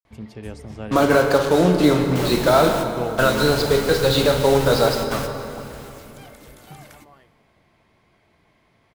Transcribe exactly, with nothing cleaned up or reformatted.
Malgrat que fou un triomf musical, en altres aspectes la gira fou un desastre.